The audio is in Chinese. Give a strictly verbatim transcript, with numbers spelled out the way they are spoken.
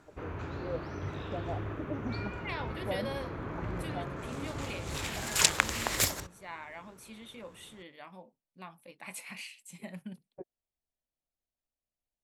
对啊，我就觉得就是平时又不联系一下，然后其实是有事，然后浪费大家时间。